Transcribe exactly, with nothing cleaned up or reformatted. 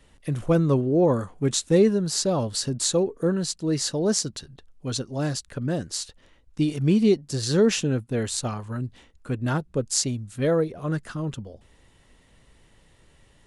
And when the war, which they themselves had so earnestly solicited, was at last commenced, the immediate desertion of their sovereign could not but seem very unaccountable.